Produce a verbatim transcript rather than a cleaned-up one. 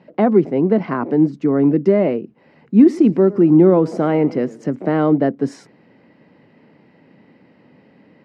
everything that happens during the day. U C Berkeley neuroscientists have found that the